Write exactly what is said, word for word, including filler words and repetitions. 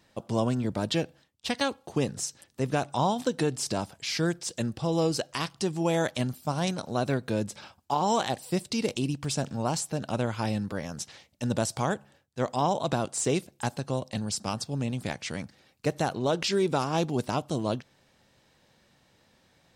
Blowing your budget? Check out Quince. They've got all the good stuff, shirts and polos, activewear, and fine leather goods, all at fifty to eighty percent less than other high-end brands. And the best part? They're all about safe, ethical, and responsible manufacturing. Get that luxury vibe without the luxury.